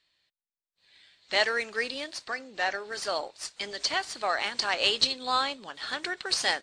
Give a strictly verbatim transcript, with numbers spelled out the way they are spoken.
Better ingredients bring better results. In the tests of our anti-aging line, one hundred percent